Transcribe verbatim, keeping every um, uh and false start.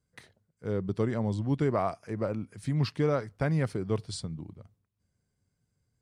بطريقه مظبوطه يبقى يبقى في مشكله تانية في اداره الصندوق ده.